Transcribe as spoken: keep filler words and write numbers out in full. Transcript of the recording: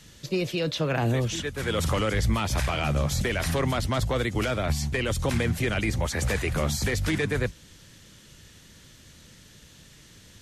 dieciocho grados. Despídete de los colores más apagados, de las formas más cuadriculadas, de los convencionalismos estéticos. Despídete de...